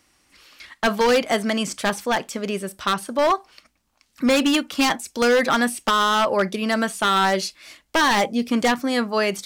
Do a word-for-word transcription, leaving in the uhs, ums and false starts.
Avoid as many stressful activities as possible. Maybe you can't splurge on a spa or getting a massage, but you can definitely avoid